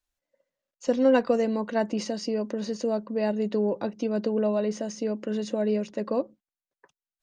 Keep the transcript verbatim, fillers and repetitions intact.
Zer-nolako demokratizazio prozesuak behar ditugu aktibatu globalizazio prozesuari eusteko?